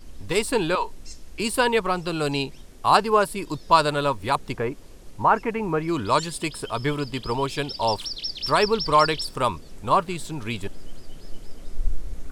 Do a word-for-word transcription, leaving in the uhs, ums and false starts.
దేశంలో ఈశాన్య ప్రాంతంలోని ఆదివాసీ ఉత్పాదనల వ్యాప్తికై మార్కెటింగ్ మరియు లాజిస్టిక్స్ అభివృద్ధి promotion of tribal products from north eastern region.